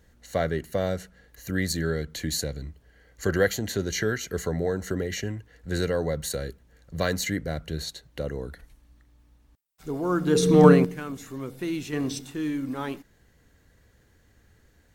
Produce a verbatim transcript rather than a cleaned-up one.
five eight five, three zero two seven. For directions to the church or for more information, visit our website, vine street baptist dot org. The word this morning comes from Ephesians two nineteen.